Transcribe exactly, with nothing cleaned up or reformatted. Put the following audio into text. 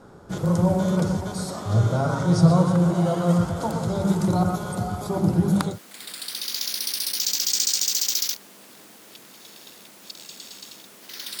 Daar is er ook een dan toch die trap zo'n goed.